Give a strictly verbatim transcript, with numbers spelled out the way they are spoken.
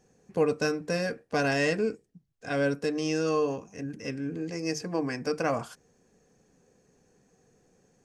Importante para él haber tenido, él, él en ese momento trabajar